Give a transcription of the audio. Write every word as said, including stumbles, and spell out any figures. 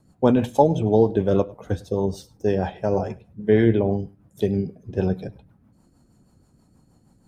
When it forms well-developed crystals they are hair-like, very long, thin and delicate.